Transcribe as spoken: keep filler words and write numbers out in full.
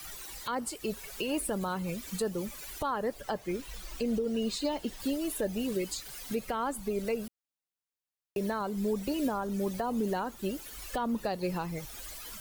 ਅੱਜ ਇੱਕ ਇਹ ਸਮਾਂ ਹੈ ਜਦੋਂ ਭਾਰਤ ਅਤੇ ਇੰਡੋਨੇਸ਼ੀਆ ਇੱਕੀਵੀਂ ਸਦੀ ਵਿੱਚ ਵਿਕਾਸ ਦੇ ਲਈ ਨਾਲ ਮੋਢੇ ਨਾਲ ਮੋਢਾ ਮਿਲਾ ਕੇ ਕੰਮ ਕਰ ਰਿਹਾ ਹੈ।